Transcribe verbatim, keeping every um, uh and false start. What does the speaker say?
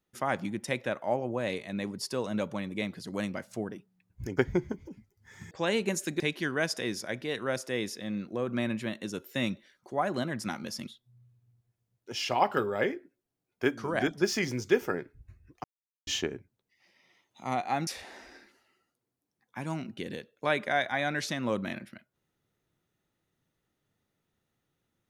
five. You could take that all away, and they would still end up winning the game because they're winning by forty. Play against the good. Take your rest days. I get rest days, and load management is a thing. Kawhi Leonard's not missing. A shocker, right? Th- Correct. Th- this season's different. Shit. Uh, I'm. T- I don't get it. Like, I, I understand load management.